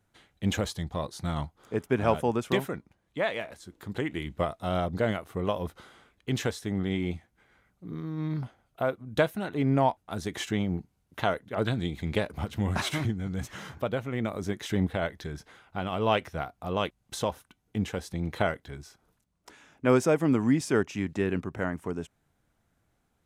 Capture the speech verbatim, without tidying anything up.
interesting parts now. It's been helpful, uh, this role? Different. Yeah, yeah, it's completely. But uh, I'm going up for a lot of, interestingly, um, uh, definitely not as extreme character. I don't think you can get much more extreme than this, but definitely not as extreme characters. And I like that. I like soft, interesting characters. Now, aside from the research you did in preparing for this,